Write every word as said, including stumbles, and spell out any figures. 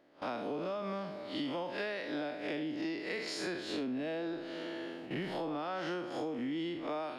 agronome, inventait la qualité exceptionnelle du fromage produit par